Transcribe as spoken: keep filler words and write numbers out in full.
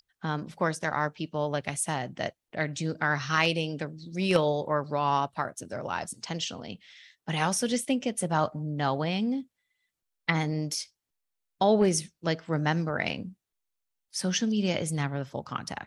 Um, of course, there are people, like I said, that are do are hiding the real or raw parts of their lives intentionally. But I also just think it's about knowing and always like remembering social media is never the full context.